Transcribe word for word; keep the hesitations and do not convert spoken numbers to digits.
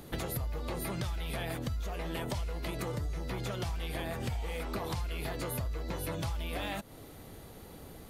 जो सबको सुनानी है, चलने वालों की तो रूह भी जलानी है, एक कहानी है जो सबको सुनानी है।